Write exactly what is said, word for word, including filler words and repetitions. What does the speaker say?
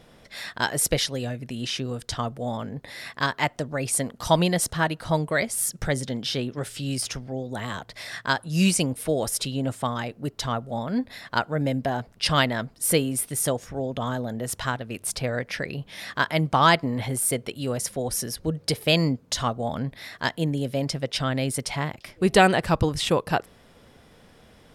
Uh, especially over the issue of Taiwan. Uh, at the recent Communist Party Congress, President Xi refused to rule out uh, using force to unify with Taiwan. Uh, remember, China sees the self-ruled island as part of its territory. Uh, and Biden has said that U S forces would defend Taiwan uh, in the event of a Chinese attack. We've done a couple of shortcuts